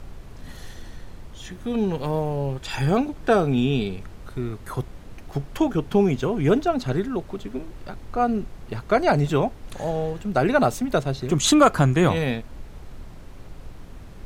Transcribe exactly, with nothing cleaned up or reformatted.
지금 어, 자유한국당이 그 교, 국토교통위죠 위원장 자리를 놓고 지금 약간 약간이 아니죠. 어, 좀 난리가 났습니다, 사실. 좀 심각한데요. 예.